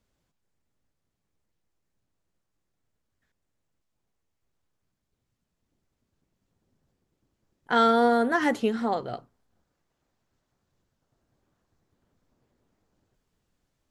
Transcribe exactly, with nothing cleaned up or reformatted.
啊，那还挺好的。